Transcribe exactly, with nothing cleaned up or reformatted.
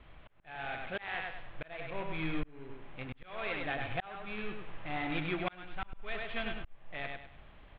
uh, class, but I hope you enjoy and that help you. And if you want some questions, uh,